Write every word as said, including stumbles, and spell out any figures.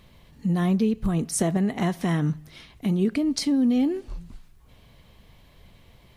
ninety point seven F M, and you can tune in